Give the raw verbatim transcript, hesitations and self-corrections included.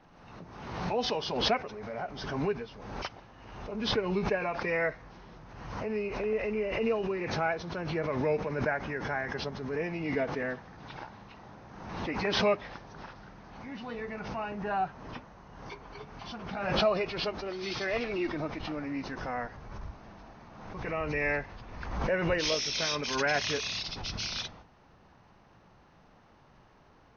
Also sold separately, but it happens to come with this one. So I'm just going to loop that up there. Any, any, any, any old way to tie it. Sometimes you have a rope on the back of your kayak or something, but anything you got there. Take this hook. Usually you're going to find uh, some kind of tow hitch or something underneath there. Anything you can hook it to underneath your car. Hook it on there. Everybody loves the sound of a ratchet.